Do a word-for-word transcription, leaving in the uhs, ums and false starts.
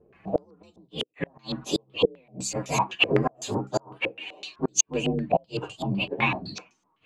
ninety appearance of that colossal bulk which was embedded in the ground.